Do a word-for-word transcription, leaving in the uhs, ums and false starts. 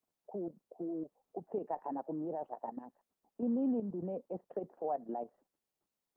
ku, ku, kupfeka kana kumira zvakanaka. Inini ndine a straightforward life.